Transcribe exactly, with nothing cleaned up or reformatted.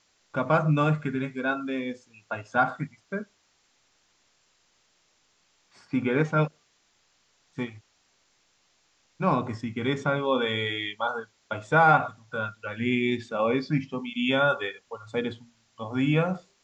Capaz no es que tenés grandes eh, paisajes, ¿viste? Si querés algo, sí. No, que si querés algo de más de paisaje, de naturaleza o eso, y yo me iría de Buenos Aires unos días